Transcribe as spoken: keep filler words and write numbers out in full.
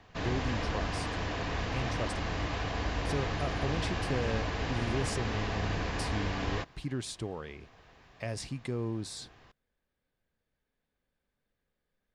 building trust and trusting people. So uh, I want you to listen in to Peter's story as he goes